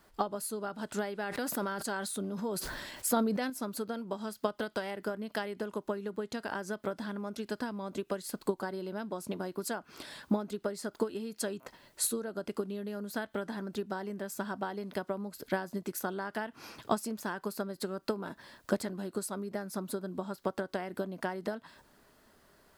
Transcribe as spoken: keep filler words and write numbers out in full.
अब शोभा भट्टराईबाट समाचार सुन्नुहोस्। संविधान संशोधन बहस पत्र तयार गर्ने कार्यदलको पहिलो बैठक आज प्रधानमन्त्री तथा मन्त्री परिषदको कार्यालयमा बस्ने भएको छ। मन्त्री परिषदको यही चैत सोह्र गतेको निर्णय अनुसार प्रधानमन्त्री बालेन्द्र शाह बालेनका प्रमुख राजनीतिक सल्लाहकार असीम शाहको संयोजकत्वमा गठन भएको संविधान संशोधन बहस पत्र तयार गर्ने कार्यदल